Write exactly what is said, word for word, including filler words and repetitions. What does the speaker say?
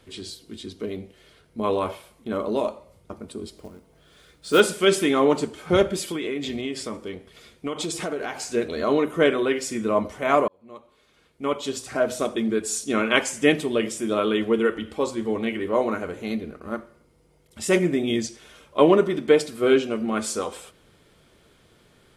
which is which has been my life, you know, a lot up until this point. So that's the first thing. I want to purposefully engineer something, not just have it accidentally. I want to create a legacy that I'm proud of, not not just have something that's, you know, an accidental legacy that I leave, whether it be positive or negative. I want to have a hand in it, right? The second thing is, I want to be the best version of myself.